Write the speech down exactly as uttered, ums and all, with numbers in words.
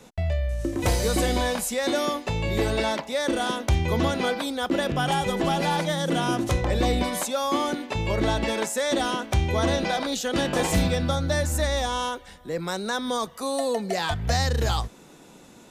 Dios en el cielo, Dios en la tierra, como en Malvinas preparado para la guerra. En la ilusión, por la tercera, cuarenta millones te siguen donde sea. Le mandamos cumbia, perro.